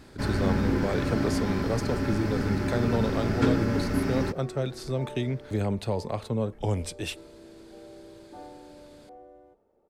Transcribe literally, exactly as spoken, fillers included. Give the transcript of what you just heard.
zusammen, weil ich habe das in Rastorf gesehen, da sind keine neunhundert Einwohner, die mussten vierhundert Anteile zusammenkriegen. Wir haben eintausendachthundert und ich